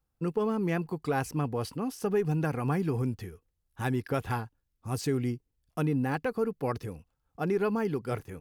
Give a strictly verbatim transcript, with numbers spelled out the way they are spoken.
अनुपमा म्यामको क्लासमा बस्न सबैभन्दा रमाइलो हुन्थ्यो। हामी कथा, हँस्यौली अनि नाटकहरू पढ्थ्यौँ अनि रमाइलो गर्थ्यौँ।